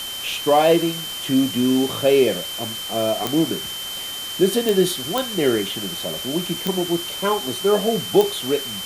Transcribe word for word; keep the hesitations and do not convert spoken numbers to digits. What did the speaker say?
striving to do khair, a movement. Listen to this one narration of the Salaf, and we could come up with countless. There are whole books written